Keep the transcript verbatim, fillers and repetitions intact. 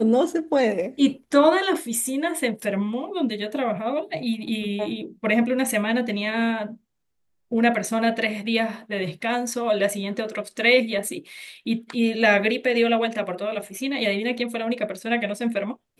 no se puede. Y toda la oficina se enfermó donde yo trabajaba y, y, y, por ejemplo, una semana tenía una persona tres días de descanso, la siguiente otros tres y así. Y, y la gripe dio la vuelta por toda la oficina y adivina quién fue la única persona que no se enfermó.